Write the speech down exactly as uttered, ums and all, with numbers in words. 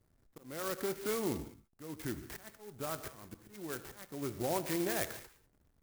America soon. Go to tackle dot com to see where Tackle is launching next.